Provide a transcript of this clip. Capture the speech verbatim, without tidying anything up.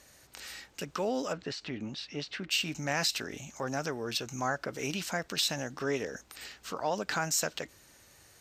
The goal of the students is to achieve mastery, or in other words, a mark of eighty-five percent or greater for all the concept